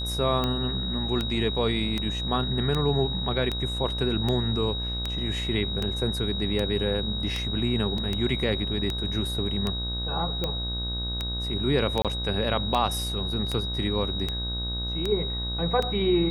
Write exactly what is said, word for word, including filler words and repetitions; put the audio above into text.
forza non vuol dire poi riusci- ma nemmeno l'uomo magari più forte del mondo ci riuscirebbe, nel senso che devi avere disciplina, come Yurike che tu hai detto giusto prima. Certo. Sì, lui era forte, era basso, non so se ti ricordi. Sì, ma infatti